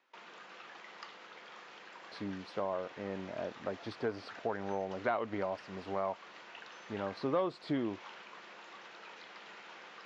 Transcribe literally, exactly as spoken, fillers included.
to star in, at, like just as a supporting role. Like that would be awesome as well. You know, so those two